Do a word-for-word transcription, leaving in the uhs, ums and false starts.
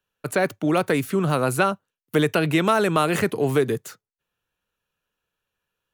לבצע את פעולת האפיון הרזה ולתרגמה למערכת עובדת.